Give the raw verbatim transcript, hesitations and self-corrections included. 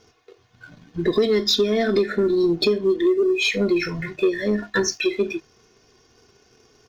Brunetière défendit une théorie de l'évolution des genres littéraires inspirée des